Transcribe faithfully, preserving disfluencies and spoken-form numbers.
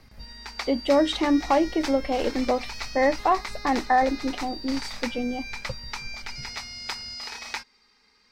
The Georgetown Pike is located in both Fairfax and Arlington counties, Virginia.